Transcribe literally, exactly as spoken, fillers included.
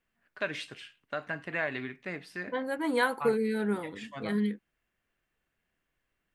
Karıştır. Zaten tereyağı ile birlikte hepsi Ben zaten yağ artık koyuyorum. yakışmadan. Yani